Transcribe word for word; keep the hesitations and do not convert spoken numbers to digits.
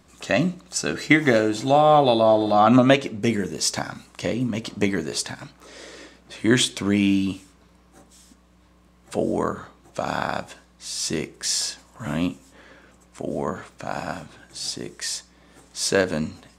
Okay, so here goes la, la, la, la, la. I'm going to make it bigger this time. Okay, make it bigger this time. So here's three, four, five, six, right? Four, five, six, seven,